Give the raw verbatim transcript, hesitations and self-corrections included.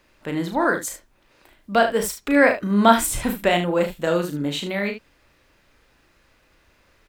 in his words. But the Spirit must have been with those missionaries